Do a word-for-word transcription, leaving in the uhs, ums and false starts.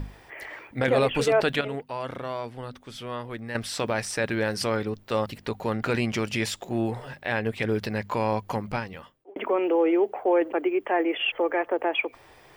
Megalapozott a gyanú arra vonatkozóan, hogy nem szabályszerűen zajlott a TikTokon Călin Georgescu elnökjelöltének a kampánya? Úgy gondoljuk, hogy a digitális szolgáltatások